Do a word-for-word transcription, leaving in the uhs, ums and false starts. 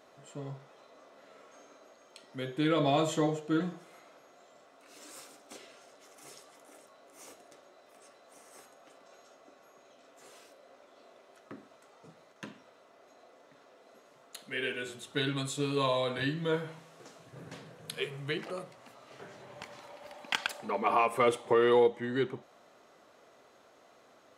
Så. Men det er da meget sjovt spil. Men det er sådan et spil, man sidder alene med en vinter. Når man har først prøvet at bygge et